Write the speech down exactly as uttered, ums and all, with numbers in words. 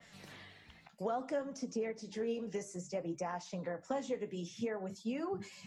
Welcome to Dare to Dream. This is Debbie Dashinger. Pleasure to be here with you